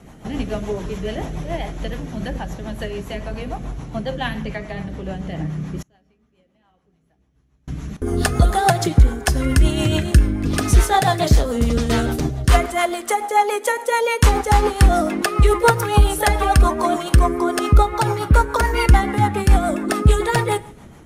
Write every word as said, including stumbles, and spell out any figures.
නිකම් බෝකිඩ් වල ඇත්තටම හොඳ කස්ටමර් සර්විස් එකක් වගේම හොඳ ප්ලාන්ට් එකක් ගන්න පුළුවන් තරම් විශ්වාසයෙන් කියන්නේ ආපු නිසා. Look at what you do to me. Since I don't show you love. Chachali chachali chachali chachali oh. You put me inside your coconi coconi coconi coconi my baby oh. You don't